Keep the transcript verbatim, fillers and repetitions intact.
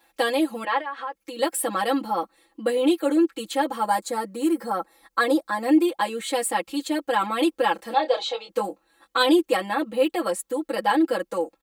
त्याने होणारा हा तिलक समारंभ बहिणीकडून तिच्या भावाच्या दीर्घ आणि आनंदी आयुष्यासाठीच्या प्रामाणिक प्रार्थना दर्शवितो आणि त्यांना भेटवस्तू प्रदान करतो.